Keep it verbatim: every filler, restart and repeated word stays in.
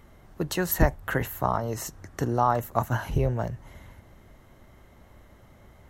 Would you sacrifice the life of a human